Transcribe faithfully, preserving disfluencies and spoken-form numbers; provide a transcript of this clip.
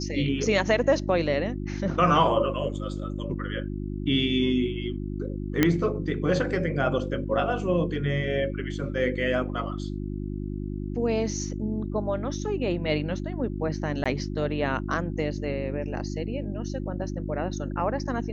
Sí, y... sin hacerte spoiler, ¿eh? No, no, no, no, o sea, ha estado súper bien. Y he visto, ¿puede ser que tenga dos temporadas o tiene previsión de que haya alguna más? Pues como no soy gamer y no estoy muy puesta en la historia antes de ver la serie, no sé cuántas temporadas son. Ahora están haciendo